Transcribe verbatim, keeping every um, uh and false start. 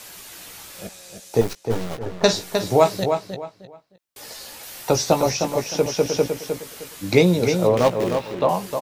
tych, tych, też własnych tożsamości, geniusz Europy to,